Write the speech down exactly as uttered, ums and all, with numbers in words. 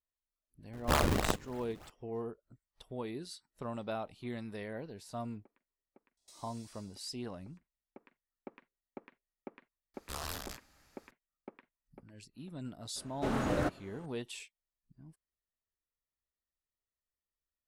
There are destroyed tor toys thrown about here and there. There's some hung from the ceiling. And there's even a small toy here, which, you know,